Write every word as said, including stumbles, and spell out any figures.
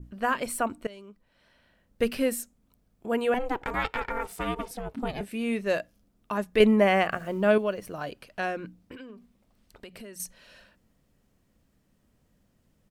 that is something, because when you end up, and I, I say this from a point of view that I've been there and I know what it's like, um, because